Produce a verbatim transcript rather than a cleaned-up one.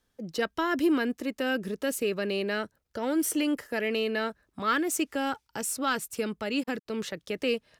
जपाभिमन्त्रितघृतसेवनेन counselling करणेन मानसिक अस्वास्थ्यं परिहर्तुं शक्यते